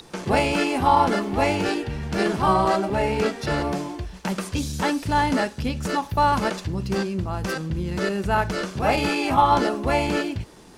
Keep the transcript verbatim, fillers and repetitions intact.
Way Holloway, will Holloway Joe. Als ich ein kleiner Keks noch war, hat Mutti mal zu mir gesagt, Way Holloway,